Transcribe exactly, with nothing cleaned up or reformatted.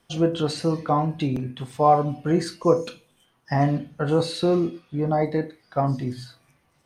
It merged with Russell County to form Prescott and Russell United Counties.